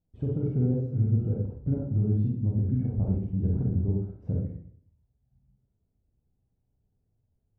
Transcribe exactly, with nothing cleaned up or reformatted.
Sur ce, je te laisse, je te souhaite plein de réussite dans tes futurs paris. Je te dis à très bientôt. Salut.